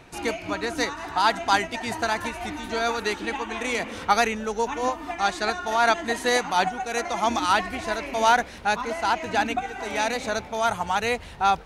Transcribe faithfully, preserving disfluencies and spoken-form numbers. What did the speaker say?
इसके वजह से आज पार्टी की इस तरह की स्थिति जो है वो देखने को मिल रही है। अगर इन लोगों को शरद पवार अपने से बाजू करे तो हम आज भी शरद पवार के साथ जाने के लिए तैयार है। शरद पवार हमारे